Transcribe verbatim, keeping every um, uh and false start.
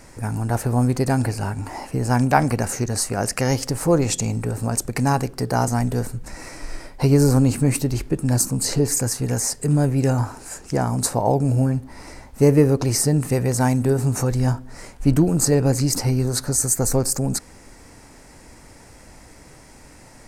Und dafür wollen wir dir Danke sagen. Wir sagen Danke dafür, dass wir als Gerechte vor dir stehen dürfen, als Begnadigte da sein dürfen. Herr Jesus, und ich möchte dich bitten, dass du uns hilfst, dass wir das immer wieder ja, uns vor Augen holen, wer wir wirklich sind, wer wir sein dürfen vor dir. Wie du uns selber siehst, Herr Jesus Christus, das sollst du uns